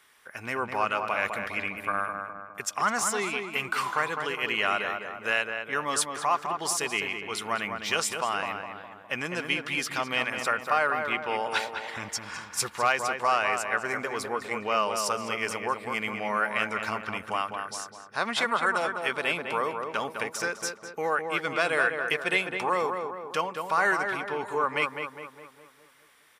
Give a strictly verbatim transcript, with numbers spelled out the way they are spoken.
and they were bought up by a competing firm. It's honestly incredibly idiotic that your most profitable city was running just fine, and then the V Ps come in and start firing people, and surprise, surprise, everything that was working well suddenly isn't working anymore, and their company flounders. Haven't you ever heard of, if it ain't broke, don't fix it? Or even better, if it ain't broke, don't fire the people who are making...